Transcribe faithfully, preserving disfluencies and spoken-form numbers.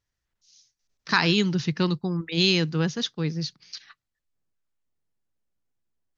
caindo, ficando com medo, essas coisas.